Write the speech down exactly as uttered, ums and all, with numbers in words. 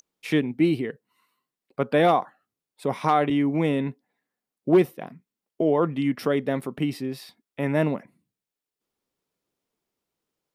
shouldn't be here, but they are. So how do you win with them? Or do you trade them for pieces and then win?